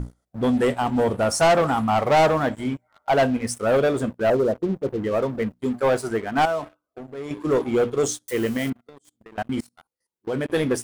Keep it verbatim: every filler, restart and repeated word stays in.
donde amordazaron, amarraron allí al administrador, a los empleados de la finca, que llevaron veintiún cabezas de ganado, un vehículo y otros elementos de la misma. Igualmente la investigación